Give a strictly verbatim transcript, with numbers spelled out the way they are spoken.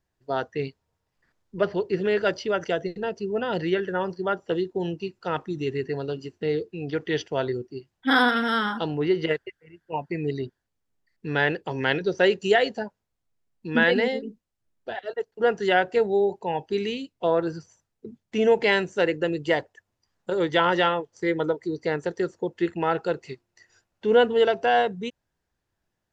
बातें। बस वो इसमें एक अच्छी बात क्या थी ना कि वो ना रिजल्ट अनाउंस के बाद सभी को उनकी कॉपी दे देते, मतलब जितने जो टेस्ट वाली होती है। हाँ हाँ। अब मुझे जैसे मेरी कॉपी मिली, मैंने अब मैंने तो सही किया ही था। मैंने बिल्कुल। पहले तुरंत जाके वो कॉपी ली और तीनों के आंसर एकदम एग्जैक्ट, जहां जहां से मतलब कि उसके आंसर थे उसको ट्रिक मार करके तुरंत मुझे लगता है बीस